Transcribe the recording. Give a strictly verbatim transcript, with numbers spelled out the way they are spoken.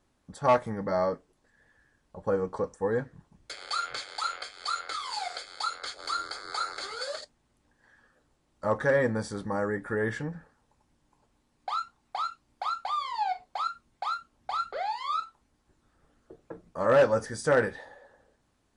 I'm talking about. I'll play a little clip for you. Okay, and this is my recreation. Alright, let's get started.